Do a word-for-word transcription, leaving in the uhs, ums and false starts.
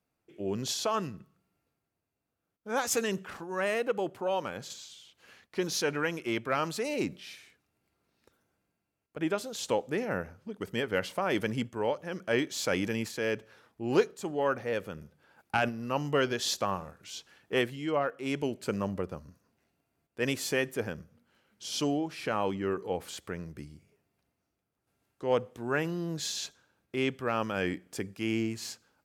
own son. That's an incredible promise considering Abraham's age. But he doesn't stop there. Look with me at verse five. And he brought him outside and he said, look toward heaven and number the stars, if you are able to number them. Then he said to him, so shall your offspring be. God brings Abraham out to gaze